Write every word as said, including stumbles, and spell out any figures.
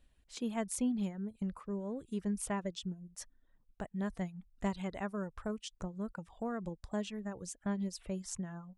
She had seen him in cruel, even savage moods, but nothing that had ever approached the look of horrible pleasure that was on his face now.